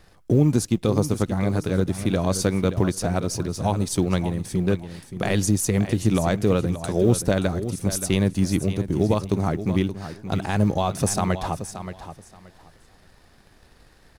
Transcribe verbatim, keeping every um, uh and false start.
Und es gibt auch aus der Vergangenheit relativ viele Aussagen der Polizei, dass sie das auch nicht so unangenehm findet, weil sie sämtliche Leute oder den Großteil der aktiven Szene, die sie unter Beobachtung halten will, an einem Ort versammelt hat.